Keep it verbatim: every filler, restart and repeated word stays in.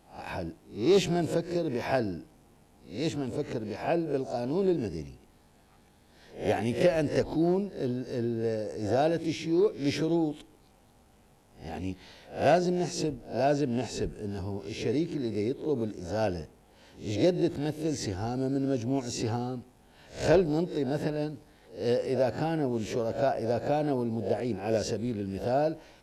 حل. ايش ما نفكر بحل ايش ما نفكر بحل بالقانون المدني، يعني كأن تكون ال ال إزالة الشيوع بشروط. يعني لازم نحسب لازم نحسب انه الشريك اللي يطلب الإزالة ايش قد تمثل سهامه من مجموع السهام. خل ننطي مثلا اذا كانوا الشركاء اذا كانوا المدعين على سبيل المثال